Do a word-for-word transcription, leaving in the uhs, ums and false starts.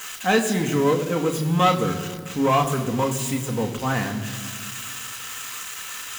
As usual, it was Mother who offered the most feasible plan.